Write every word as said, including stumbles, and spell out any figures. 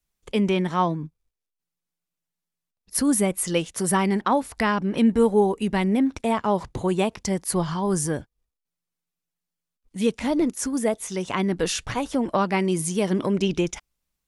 in den Raum. Zusätzlich zu seinen Aufgaben im Büro übernimmt er auch Projekte zu Hause. Wir können zusätzlich eine Besprechung organisieren, um die Details